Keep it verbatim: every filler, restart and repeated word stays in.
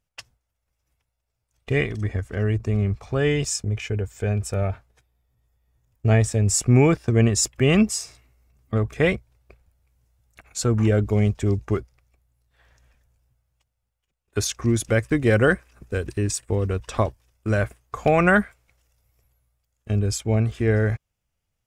Okay, we have everything in place. Make sure the fans are nice and smooth when it spins. Okay, so we are going to put the screws back together. That is for the top left corner, and this one here